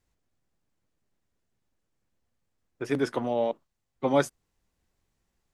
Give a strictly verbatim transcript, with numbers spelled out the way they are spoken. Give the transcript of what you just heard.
Te sientes como, como es